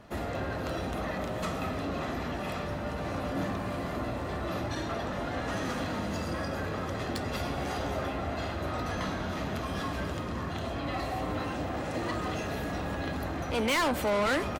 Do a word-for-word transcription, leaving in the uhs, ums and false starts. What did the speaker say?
And now for